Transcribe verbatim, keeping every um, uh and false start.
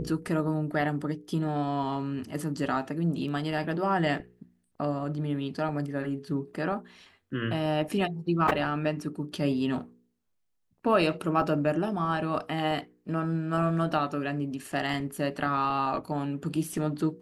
zucchero comunque era un pochettino mm, esagerata, quindi in maniera graduale ho diminuito la quantità di zucchero Mm. eh, fino ad arrivare a mezzo cucchiaino. Poi ho provato a berlo amaro e non, non ho notato grandi differenze tra con pochissimo zucchero